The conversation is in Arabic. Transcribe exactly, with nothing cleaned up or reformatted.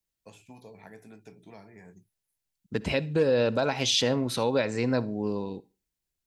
الشوطة والحاجات اللي انت بتقول عليها دي. بتحب بلح الشام وصوابع زينب و...